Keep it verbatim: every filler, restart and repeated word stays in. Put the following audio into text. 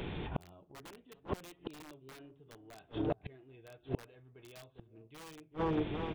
Uh, we're going to just put it in the one to the left. Apparently that's what everybody else has been doing.